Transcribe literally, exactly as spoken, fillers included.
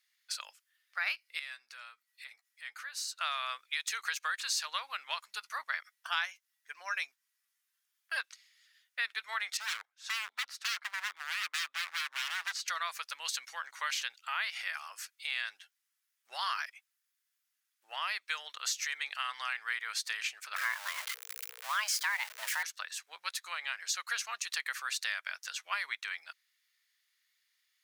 myself. Right. And, uh, and, and Chris, uh, you too, Chris Burgess, hello and welcome to the program. Hi. Good morning. Good. And good morning, too. So let's talk a little bit more about Don't Ride Rhino. Let's start off with the most important question I have, and why? Why build a streaming online radio station for the heartland? Why start it in the first place? What's going on here? So, Chris, why don't you take a first stab at this? Why are we doing that?